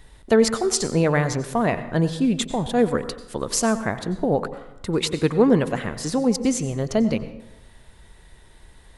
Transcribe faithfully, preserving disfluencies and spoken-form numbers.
There is constantly a rousing fire and a huge pot over it, full of sauerkraut and pork, to which the good woman of the house is always busy in attending.